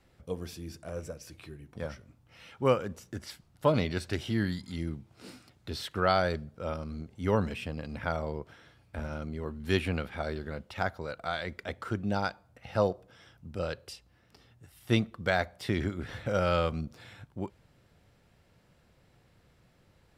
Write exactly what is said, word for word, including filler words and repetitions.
overseas as that security portion. Yeah. Well, it's it's funny just to hear you describe um, your mission and how um, your vision of how you're going to tackle it. I, I could not help but think back to um,